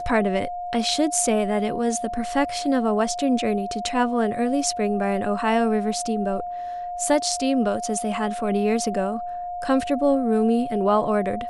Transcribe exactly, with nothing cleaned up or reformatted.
part of it. I should say that it was the perfection of a western journey to travel in early spring by an Ohio River steamboat. Such steamboats as they had forty years ago, comfortable, roomy, and well-ordered.